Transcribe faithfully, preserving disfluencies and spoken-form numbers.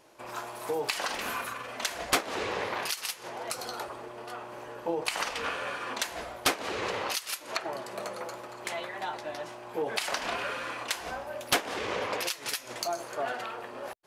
오. 오. Yeah, you're not good. 오.